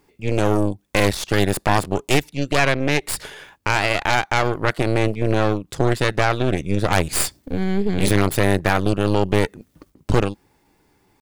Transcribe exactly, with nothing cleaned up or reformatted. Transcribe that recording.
you know, as straight as possible. If you got a mix, I, I, I would recommend, you know, Tori said dilute it. Use ice. Mm-hmm. You see what I'm saying? Dilute it a little bit. Put a